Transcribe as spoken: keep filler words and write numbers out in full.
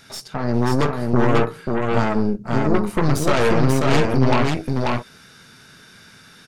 time. We look time. for, look for, um, um, we look for Messiah, Messiah, and watch, and watch.